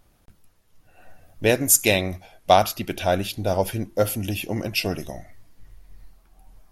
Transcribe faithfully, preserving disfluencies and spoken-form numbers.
Verdens Gang bat die Beteiligten daraufhin öffentlich um Entschuldigung.